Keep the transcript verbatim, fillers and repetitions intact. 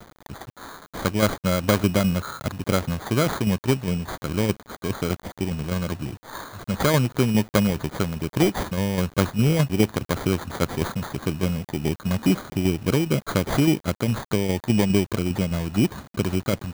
Согласно базе данных арбитражного суда, сумма требований составляет сто сорок четыре миллиона рублей. Сначала никто не мог понять, о чем идет речь, но позднее директор по срочной ответственности футбольного клуба «Локомотив» Кирилл Брейда сообщил о том, что клубом был проведен аудит, по результатам